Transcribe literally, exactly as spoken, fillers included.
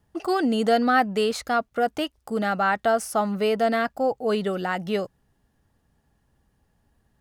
उनको निधनमा देशका प्रत्येक कुनाबाट संवेदनाको ओइरो लाग्यो।